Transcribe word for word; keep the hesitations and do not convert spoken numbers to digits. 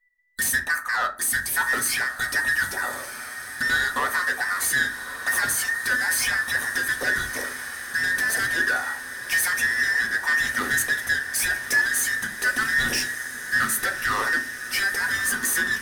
C'est pourquoi cette formation est obligatoire. On va débarrasser le principe de nation que vous devez valider. Dans un débat qui s'intitule de conduite respectée sur tous les sites de domination. Un step code qui autorise celui